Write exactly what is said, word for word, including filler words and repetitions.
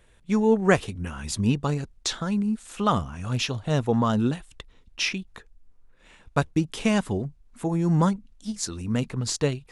You will recognize me by a tiny fly I shall have on my left cheek. But be careful, for you might easily make a mistake.